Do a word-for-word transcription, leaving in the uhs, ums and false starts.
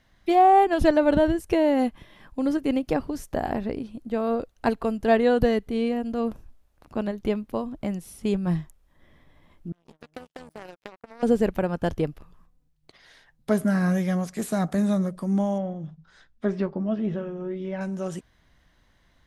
Bien, o sea, la verdad es que uno se tiene que ajustar y yo, al contrario de ti, ando con el tiempo encima. ¿Cómo vas a hacer para matar tiempo? Pues nada, digamos que estaba pensando como, pues yo como si soy ando así.